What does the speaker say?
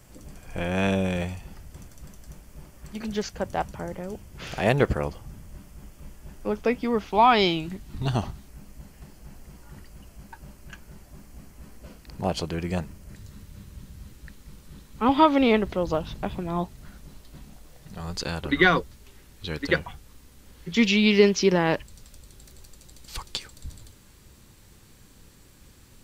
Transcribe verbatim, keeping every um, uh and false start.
Hey. You can just cut that part out. I enderpearled. It looked like you were flying. No. Watch, I'll do it again. I don't have any enderpearls left. F M L. Oh, let's add him. Where'd he go? He's right there. G G, you didn't see that.